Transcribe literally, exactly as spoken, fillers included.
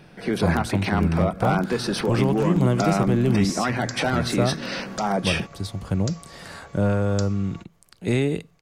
Aujourd'hui, mon invité s'appelle Lewis. Ça, voilà, c'est son prénom. Euh, et